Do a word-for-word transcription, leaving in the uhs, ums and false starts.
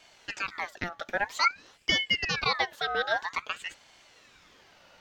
cerdas anti korupsi dan tidak ada bersama itu terkasus.